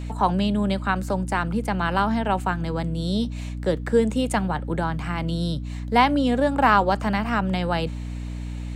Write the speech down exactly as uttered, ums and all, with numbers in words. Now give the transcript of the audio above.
ของเมนูในความทรงจำที่จะมาเล่าให้เราฟังในวันนี้เกิดขึ้นที่จังหวัดอุดรธานีและมีเรื่องราววัฒนธรรมในวัย